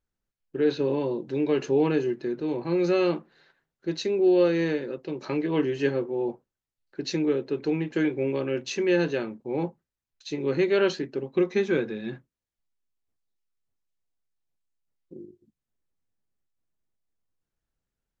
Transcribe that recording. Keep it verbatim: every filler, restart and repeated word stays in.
그래서 누군가를 조언해 줄 때도 항상 그 친구와의 어떤 간격을 유지하고 그 친구의 어떤 독립적인 공간을 침해하지 않고 그 친구가 해결할 수 있도록 그렇게 해줘야 돼. 음,